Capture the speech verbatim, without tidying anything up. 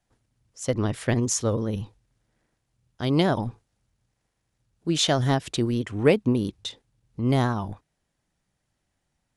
said my friend slowly. I know. We shall have to eat red meat now.